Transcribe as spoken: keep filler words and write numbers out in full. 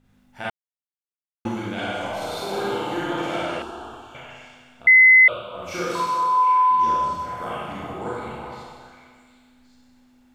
moving that process forward, you're much faster. Uh, I'm sure it's